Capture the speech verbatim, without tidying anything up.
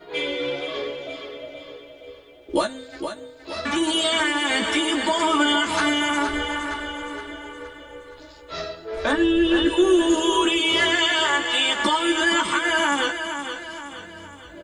والذيات ضبحا فالموريات قدحا